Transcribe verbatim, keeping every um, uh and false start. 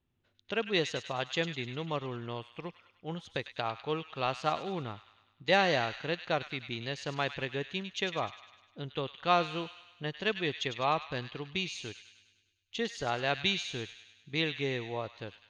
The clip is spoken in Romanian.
Trebuie să facem din numărul nostru un spectacol clasa unu. De aia cred că ar fi bine să mai pregătim ceva. În tot cazul, ne trebuie ceva pentru bisuri. Ce-s alea bisuri? Bill Gatewater.